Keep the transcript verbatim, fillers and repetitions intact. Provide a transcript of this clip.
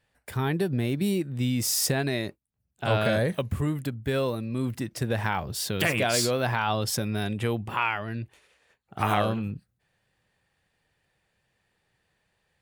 Kind of. Maybe the Senate uh, okay. approved a bill and moved it to the House. So it's got to go to the House. And then Joe Biden. Um,